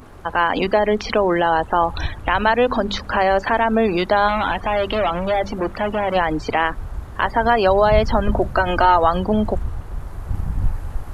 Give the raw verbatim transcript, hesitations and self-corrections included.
아가 유다를 치러 올라와서 라마를 건축하여 사람을 유다 왕 아사에게 왕래하지 못하게 하려 한지라. 아사가 여호와의 전 곡간과 왕궁 곡